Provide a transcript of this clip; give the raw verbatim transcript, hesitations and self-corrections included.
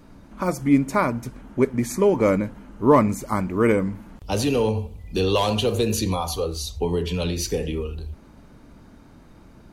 has been tagged with the slogan, Runs and Rhythm. As you know, the launch of Vincy Mas was originally scheduled